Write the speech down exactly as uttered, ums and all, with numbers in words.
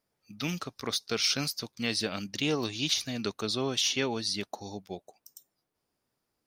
Думка про старшинство князя Андрія логічна і доказова ще ось з якого боку.